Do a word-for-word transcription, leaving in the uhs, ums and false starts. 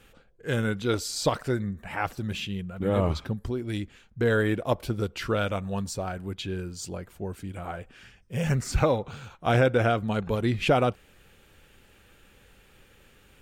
and it just sucked in half the machine. I mean, yeah. It was completely buried up to the tread on one side, which is like four feet high. And so I had to have my buddy, shout out